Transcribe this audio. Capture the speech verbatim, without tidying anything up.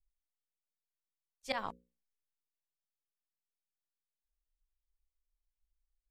叫